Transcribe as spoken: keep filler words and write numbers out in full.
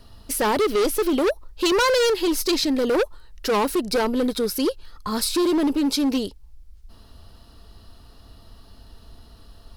ఈసారి వేసవిలో Himalayan hill స్టేషన్లలో ట్రాఫిక్ జామ్లను చూసి ఆశ్చర్యమనిపించింది.